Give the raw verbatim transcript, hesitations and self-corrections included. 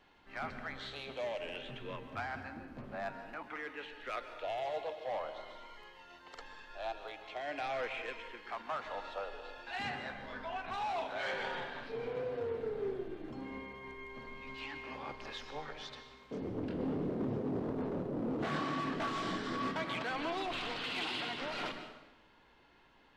Just received orders to abandon that nuclear destruct all the forests and return our ships to commercial service. Hey, we're going home! You can't blow up this forest. Thank you, now move!